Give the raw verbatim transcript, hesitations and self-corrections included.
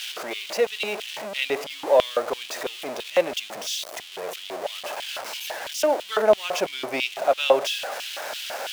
creativity, and if you are going to go independent, you can just do whatever you want. So we're going to watch a movie about